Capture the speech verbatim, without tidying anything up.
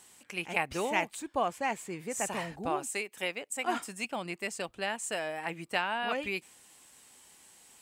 Les cadeaux. Hey, ça a-tu passé assez vite à ça ton goût? Ça a passé très vite. C'est ah. quand tu dis qu'on était sur place euh, à huit heures, oui. puis